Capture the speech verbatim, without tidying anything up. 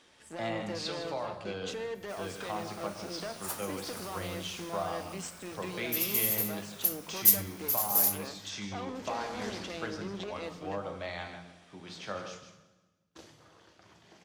And so far, the, the consequences for those have ranged from probation to fines to five years in prison for one Florida man who was charged